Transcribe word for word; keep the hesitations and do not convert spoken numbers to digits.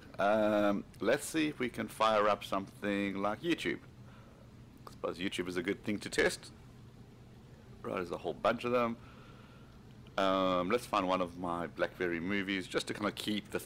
Um, let's see if we can fire up something like YouTube. I suppose YouTube is a good thing to test. Right, there's a whole bunch of them. Um, let's find one of my BlackBerry movies just to kind of keep the